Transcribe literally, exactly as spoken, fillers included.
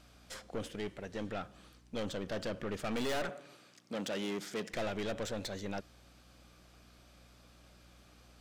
construir, per exemple, doncs, habitatge plurifamiliar, doncs hagi fet que la vila doncs, ens hagi anat